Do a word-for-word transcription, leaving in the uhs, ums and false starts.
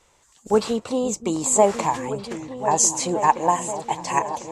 Would he please be so kind as to at last attack